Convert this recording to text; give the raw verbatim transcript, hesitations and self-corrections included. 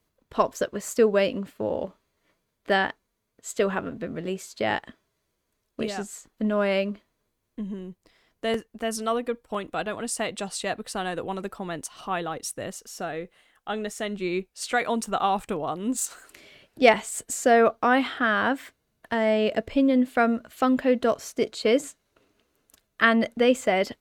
pops that we're still waiting for that still haven't been released yet, which yeah. is annoying. Mm-hmm. There's there's another good point, but I don't want to say it just yet because I know that one of the comments highlights this. So I'm going to send you straight on to the after ones. Yes. So I have a opinion from Funko dot Stitches, and they said,